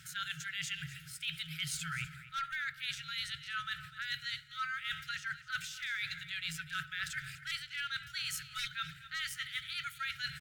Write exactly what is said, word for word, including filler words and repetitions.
Southern tradition steeped in history. On rare occasion, ladies and gentlemen, I have the honor and pleasure of sharing in the duties of Duckmaster. Ladies and gentlemen, please welcome Addison and Ava Franklin.